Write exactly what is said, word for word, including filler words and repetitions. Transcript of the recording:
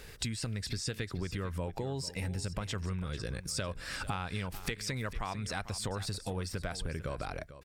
do something specific with your vocals and there's a bunch of room noise in it. So, uh, you know, fixing your problems at the source is always the best way to go about it.